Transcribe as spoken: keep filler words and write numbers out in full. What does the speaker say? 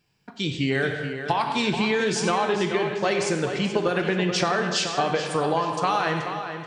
Hockey here. Hockey here is not in a good place, and the people that have been in charge of it for a long time